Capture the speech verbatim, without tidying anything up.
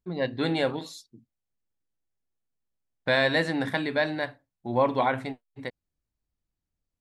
من الدنيا بص. فلازم نخلي بالنا، وبرضه عارف انت